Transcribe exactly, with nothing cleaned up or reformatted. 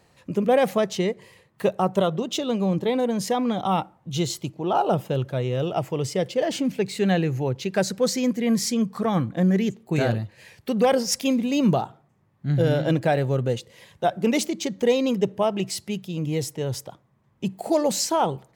Întâmplarea face că a traduce lângă un trainer înseamnă a gesticula la fel ca el, a folosi aceleași inflexiuni ale vocii ca să poți să intri în sincron, în ritm cu Tare. el. Tu doar schimbi limba uh-huh. uh, în care vorbești. Dar gândește ce training de public speaking este ăsta. E colosal.